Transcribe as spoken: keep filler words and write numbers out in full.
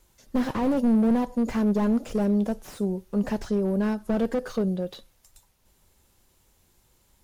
Nach einigen Monaten kam Jan Klemm dazu und Catriona wurde gegründet.